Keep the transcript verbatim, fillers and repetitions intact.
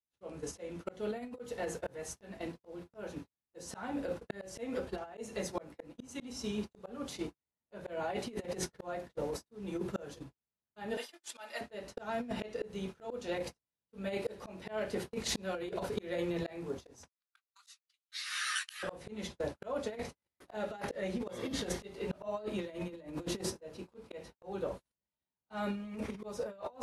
from the same proto-language as a Western and Old Persian. The same, uh, same applies, as one can easily see, to Baluchi, a variety that is quite close to New Persian. Heinrich Hübschmann at that time had the project to make a comparative dictionary of Iranian languages. He finished that project, uh, but uh, he was interested in all Iranian languages that he could get hold of. Um, he was uh, also